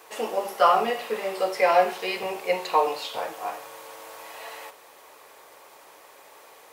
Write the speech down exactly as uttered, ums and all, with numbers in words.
Wir setzen uns damit für den sozialen Frieden in Taunusstein ein.